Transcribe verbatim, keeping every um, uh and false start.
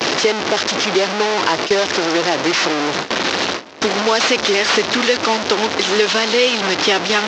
tiennent particulièrement à cœur que je vais la défendre. Pour moi, c'est clair, c'est tout le canton. Le Valais, il me tient bien